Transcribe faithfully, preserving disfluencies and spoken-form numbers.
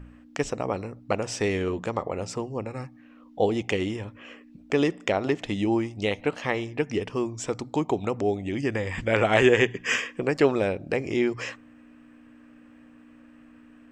Cái sau đó bà nó, bà nó xìu cái mặt bà nó xuống và nó nói ủa gì kỳ vậy? Cái clip, cả clip thì vui, nhạc rất hay, rất dễ thương, sao tôi cuối cùng nó buồn dữ vậy nè, đại loại vậy. Nói chung là đáng yêu.